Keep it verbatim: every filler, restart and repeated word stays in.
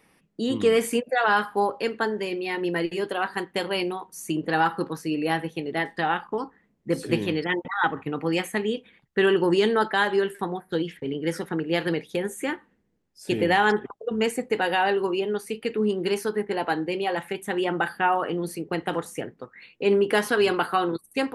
y Mm, quedé sin trabajo en pandemia. Mi marido trabaja en terreno, sin trabajo y posibilidades de generar trabajo, de, de sí, generar nada porque no podía salir, pero el gobierno acá dio el famoso I F E, el ingreso familiar de emergencia, que te sí, daban todos los meses, te pagaba el gobierno si es que tus ingresos desde la pandemia a la fecha habían bajado en un cincuenta por ciento. En mi caso habían bajado en un cien